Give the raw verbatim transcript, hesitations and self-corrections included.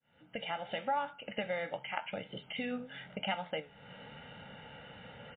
the cattle say rock. If their variable cat choice is two, the cattle say